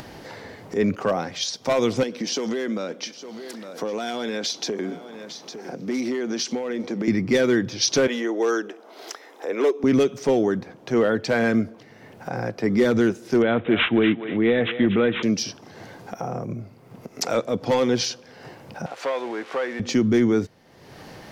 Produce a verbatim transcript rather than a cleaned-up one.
in Christ. Father, thank you so very much for allowing us to be here this morning, to be together, to study your word. And look, we look forward to our time uh, together throughout this week. We ask your blessings um, upon us. Uh, Father, we pray that you'll be with